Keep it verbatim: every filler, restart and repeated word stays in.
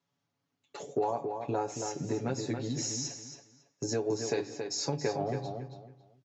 trois place des Masseguisses, zéro sept, cent quarante,